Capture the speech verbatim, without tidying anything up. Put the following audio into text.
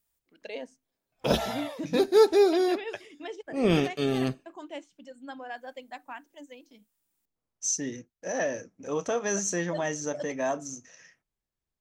por três. Imagina, hum, como é que hum. acontece, tipo, dia dos namorados, ela tem que dar quatro presentes. Sim, é, ou talvez sejam mais desapegados.